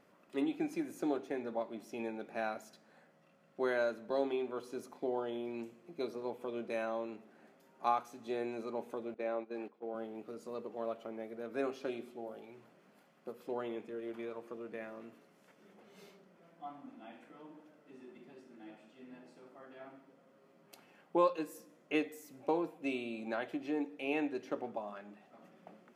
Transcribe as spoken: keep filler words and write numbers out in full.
And you can see the similar trends of what we've seen in the past. Whereas bromine versus chlorine, it goes a little further down. Oxygen is a little further down than chlorine because it's a little bit more electron negative. They don't show you fluorine, but fluorine in theory would be a little further down. On the nitro, is it because of the nitrogen that's so far down? Well, it's it's both the nitrogen and the triple bond.